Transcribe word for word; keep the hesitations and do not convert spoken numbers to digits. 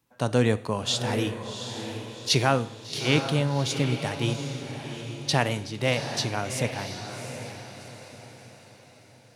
た努力をしたり、違う経験をしてみたり、チャレンジで違う世界に